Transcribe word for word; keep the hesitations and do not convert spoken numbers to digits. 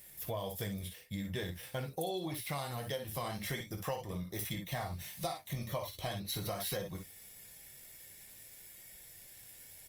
twelve things you do. And always try and identify and treat the problem if you can. That can cost pence, as I said, with